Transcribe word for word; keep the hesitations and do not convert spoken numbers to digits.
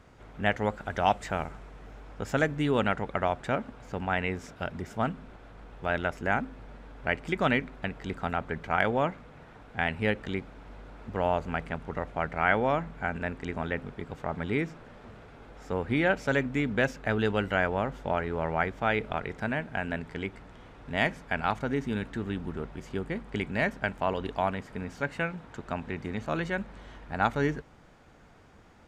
network adapter. So select the your network adapter. So mine is uh, this one, wireless LAN. Right click on it and click on update driver, and here click browse my computer for driver, and then click on let me pick up from a list. So here select the best available driver for your Wi-Fi or Ethernet, and then click next. And after this you need to reboot your P C. Okay, click next and follow the on screen instruction to complete the installation. And after this